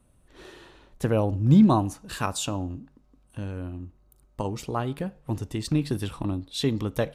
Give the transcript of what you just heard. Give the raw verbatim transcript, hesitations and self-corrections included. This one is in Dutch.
Terwijl niemand gaat zo'n uh, post liken, want het is niks. Het is gewoon een simpele tekst.